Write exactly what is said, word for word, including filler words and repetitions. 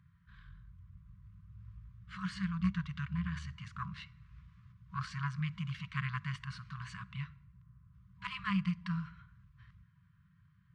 Forse l'udito ti tornerà se ti sgonfi. O se la smetti di ficcare la testa sotto la sabbia. Prima hai detto